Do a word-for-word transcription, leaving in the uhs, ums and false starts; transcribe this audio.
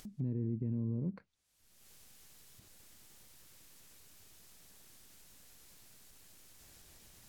Nereli genel olarak?